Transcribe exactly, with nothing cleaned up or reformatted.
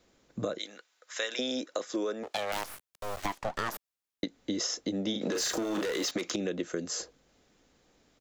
but in fairly affluent areas, you have to ask. It is indeed the school that is making the difference.